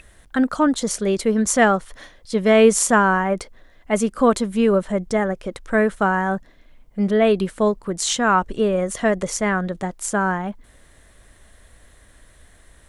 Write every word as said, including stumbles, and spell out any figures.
Unconsciously to himself, Gervase sighed as he caught a view of her delicate profile, and Lady Folkwood's sharp ears heard the sound of that sigh.